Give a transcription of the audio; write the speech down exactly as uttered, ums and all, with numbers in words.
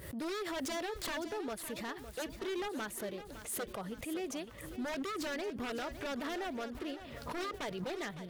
ଦୁଇ ହଜାର ଚଉଦ ମସିହା ଏପ୍ରିଲ ମାସରେ ସେ କହିଥିଲେ ଯେ ମୋଦି ଜଣେ ଭଲ ପ୍ରଧାନମନ୍ତ୍ରୀ ହୋଇପାରିବେ ନାହିଁ।